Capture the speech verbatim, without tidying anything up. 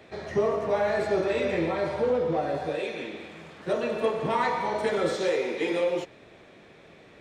Trump class of the evening, last pulling class of the evening, coming from Pikeville, Tennessee. He knows